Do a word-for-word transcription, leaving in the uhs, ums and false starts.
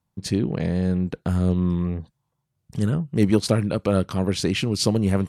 to, and um, you know, maybe you'll start up a conversation with someone you haven't